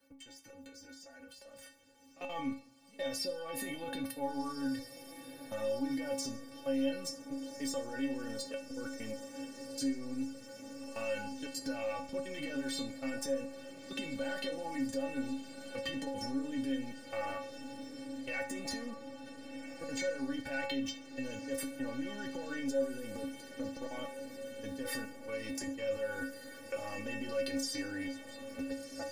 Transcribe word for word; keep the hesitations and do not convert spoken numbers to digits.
just the business side of stuff. Um, yeah, so I think looking forward, uh, we've got some plans in place already. We're going to start working soon on just uh, putting together some content, looking back at what we've done and what people have really been uh, reacting to. We're going to try to repackage in a different, you know, new recordings, everything, but brought a different way together, uh, maybe like in series or something like that.